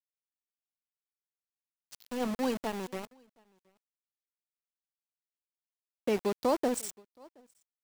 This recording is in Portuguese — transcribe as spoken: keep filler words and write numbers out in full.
Tinha muita, amiga. Pegou todas?